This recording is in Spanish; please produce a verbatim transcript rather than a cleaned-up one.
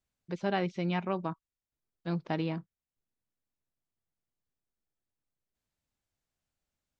Empezar a diseñar ropa, me gustaría.